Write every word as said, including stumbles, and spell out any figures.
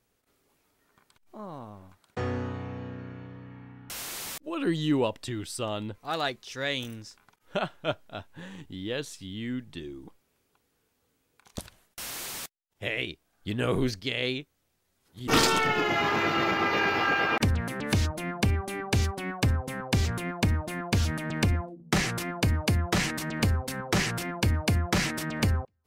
What are you up to, son? I like trains. Ha ha ha. Yes, you do. Hey, you know who's gay? You.